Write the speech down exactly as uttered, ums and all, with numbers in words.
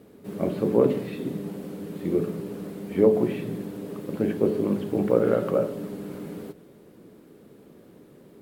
Am să văd și, sigur, jocul și atunci pot să-mi spun părerea clară.